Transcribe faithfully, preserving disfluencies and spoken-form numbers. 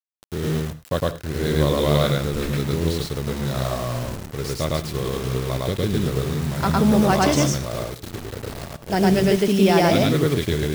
fac evaluarea de două săptămâni a prestațiilor la toate nivelurile. Acum o faceți? La nivel de filiale? La nivel de filiale.